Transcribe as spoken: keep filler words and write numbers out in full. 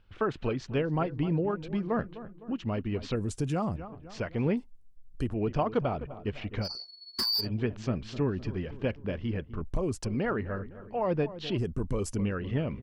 First place, there might be more to be learned, which might be of service to John. Secondly, people would talk about it if she cut invent some story to the effect that he had proposed to marry her, or that she had proposed to marry him.